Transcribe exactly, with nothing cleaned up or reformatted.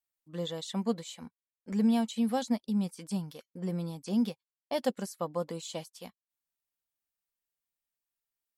в ближайшем будущем. Для меня очень важно иметь деньги. Для меня деньги — это про свободу и счастье.